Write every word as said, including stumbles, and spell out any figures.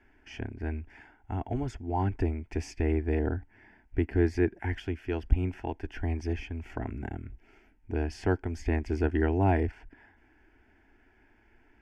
and uh, almost wanting to stay there because it actually feels painful to transition from them. The circumstances of your life